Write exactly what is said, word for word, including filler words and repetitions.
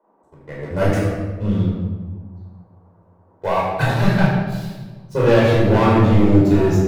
Okay, nitro. Mm. Wow. So they actually wanted you to